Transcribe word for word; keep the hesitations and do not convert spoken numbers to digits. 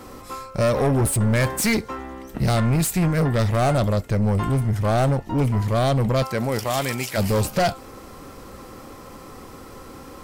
E, ovo su meci. Ja mislim, evo ga hrana, brate moj, uzmi hranu, uzmi hranu, brate moj, hrane nikad dosta.